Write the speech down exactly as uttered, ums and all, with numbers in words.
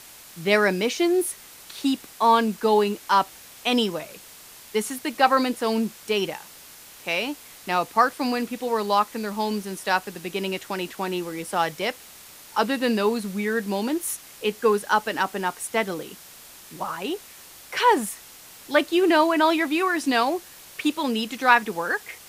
their emissions keep on going up anyway. This is the government's own data, okay? Now, apart from when people were locked in their homes and stuff at the beginning of twenty twenty where you saw a dip, other than those weird moments, it goes up and up and up steadily. Why? 'Cause, like you know and all your viewers know, people need to drive to work.